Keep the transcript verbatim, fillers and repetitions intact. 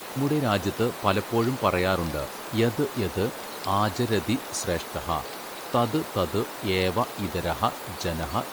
നമ്മുടെ രാജ്യത്ത് പലപ്പോഴും പറയാറുണ്ട് യത് യത് ആചരതി ശ്രേഷ്ഠഃ തത് തത് ഏവ ഇതരഃ ജനഃ